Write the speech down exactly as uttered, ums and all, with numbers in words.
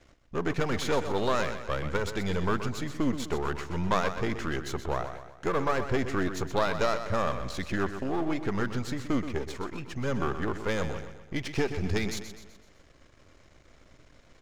They're becoming self-reliant by investing in emergency food storage from My Patriot Supply. Go to my patriot supply dot com and secure four-week emergency food kits for each member of your family. Each kit contains